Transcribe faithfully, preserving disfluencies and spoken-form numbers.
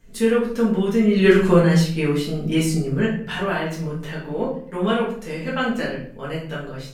죄로부터 모든 인류를 구원하시기 위해 오신 예수님을 바로 알지 못하고 로마로부터의 해방자를 원했던 것이다.